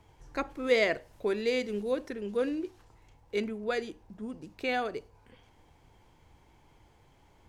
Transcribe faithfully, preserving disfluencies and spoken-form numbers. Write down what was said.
cape verde ko leddi ngotiri gondi e ndi waɗi duuɓi kewɗe